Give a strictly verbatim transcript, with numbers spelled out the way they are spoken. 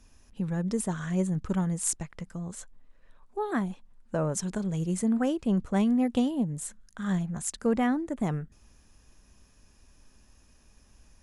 He rubbed his eyes and put on his spectacles. "Why, those are the ladies-in-waiting playing their games. I must go down to them."